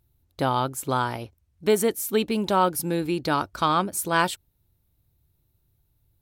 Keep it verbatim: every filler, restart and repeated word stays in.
Dogs lie. Visit sleeping dogs movie dot com slash